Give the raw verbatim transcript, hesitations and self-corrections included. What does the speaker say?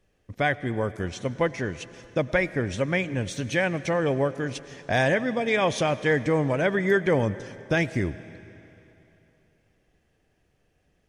The factory workers, the butchers, the bakers, the maintenance, the janitorial workers, and everybody else out there doing whatever you're doing, thank you.